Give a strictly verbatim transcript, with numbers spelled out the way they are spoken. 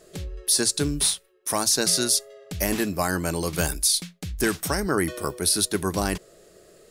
systems, processes, and environmental events. Their primary purpose is to provide